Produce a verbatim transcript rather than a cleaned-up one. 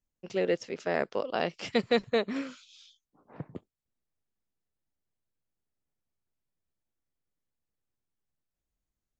included, to be fair, but like